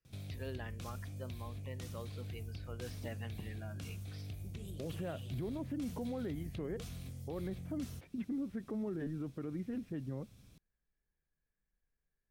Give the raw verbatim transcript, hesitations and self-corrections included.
Natural landmarks, the mountain is also famous for the seven Rila lakes. O sea, yo no sé ni cómo le hizo, ¿eh? Honestamente, yo no sé cómo le hizo, pero dice el señor